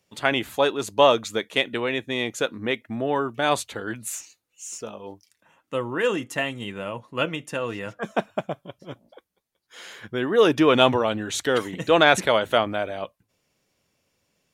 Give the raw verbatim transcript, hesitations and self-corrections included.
tiny flightless bugs that can't do anything except make more mouse turds. So they're really tangy, though. Let me tell you. They really do a number on your scurvy. Don't ask how I found that out.